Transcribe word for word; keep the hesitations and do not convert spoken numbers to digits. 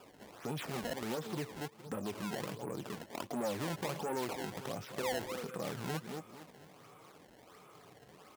sunt și cumbarul nostru, dar nu cumbarul acolo, adică acum ajung pe acolo și ca școală, să tragi, nu?